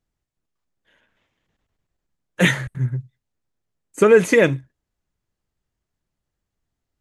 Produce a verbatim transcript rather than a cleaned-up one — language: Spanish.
Solo el cien.